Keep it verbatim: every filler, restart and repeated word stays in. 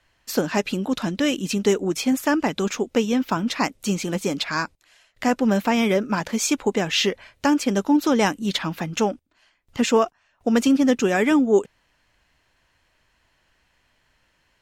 损害评估团队已经对五千三百多处被淹房产进行了检查。该部门发言人马特西普表示，当前的工作量异常繁重。他说，我们今天的主要任务